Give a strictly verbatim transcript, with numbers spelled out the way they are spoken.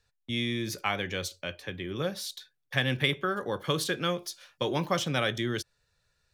use either just a to-do list, pen and paper, or post-it notes. But one question that I do